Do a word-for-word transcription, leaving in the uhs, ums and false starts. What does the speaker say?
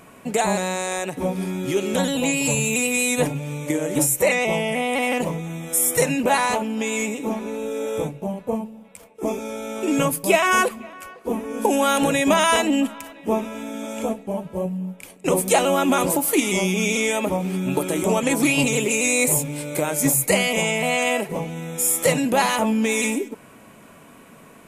Gone, you not leave, girl, you stand, stand by me. No girl, want money man. No girl want man for fame, but you want me release, cause you stand, stand by me.